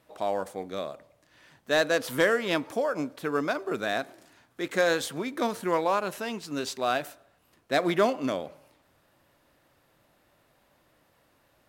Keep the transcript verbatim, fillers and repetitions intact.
powerful God. That, that's very important to remember that, because we go through a lot of things in this life that we don't know.